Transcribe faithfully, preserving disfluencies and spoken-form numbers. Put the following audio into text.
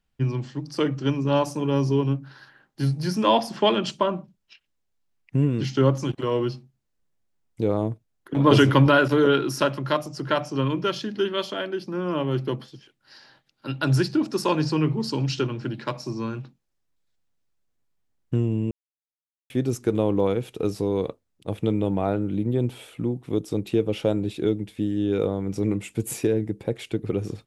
die in so einem Flugzeug drin saßen oder so, ne? Die, die sind auch so voll entspannt. Die Hm, stört's nicht, glaube ich. ja. Kommt wahrscheinlich, Also, kommt da, also ist halt von Katze zu Katze dann unterschiedlich wahrscheinlich, ne? Aber ich glaube, an, an sich dürfte es auch nicht so eine große Umstellung für die Katze sein. hm, wie das genau läuft. Also auf einem normalen Linienflug wird so ein Tier wahrscheinlich irgendwie ähm, in so einem speziellen Gepäckstück oder so